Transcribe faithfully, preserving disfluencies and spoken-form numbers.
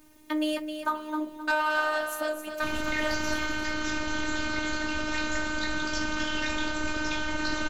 อันนี้ต้องเอ่อเสริมวิตามิน